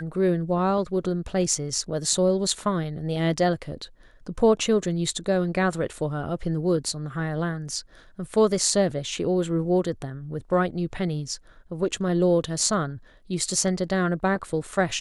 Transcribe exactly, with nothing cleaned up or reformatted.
and grew in wild woodland places where the soil was fine and the air delicate. The poor children used to go and gather it for her up in the woods on the higher lands, and for this service she always rewarded them with bright new pennies, of which my lord her son used to send her down a bagful fresh